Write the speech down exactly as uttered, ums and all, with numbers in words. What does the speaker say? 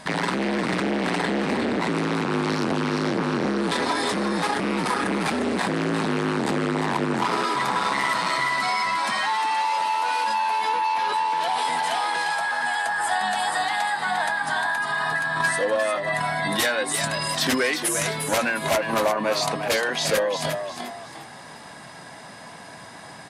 Two eights, running five hundred R M S the pair, so